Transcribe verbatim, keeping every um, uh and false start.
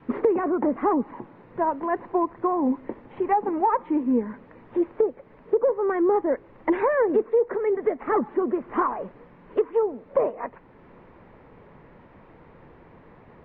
Stay out of this house. Doug, let's both go. She doesn't want you here. He's sick. You go for my mother. And hurry. If you come into this house, you'll be sorry. If you dare.